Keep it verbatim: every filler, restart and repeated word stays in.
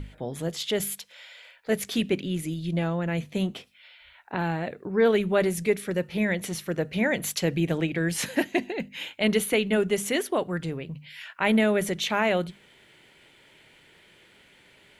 Let's just, let's keep it easy, you know, and I think uh, really what is good for the parents is for the parents to be the leaders and to say, no, this is what we're doing. I know as a child,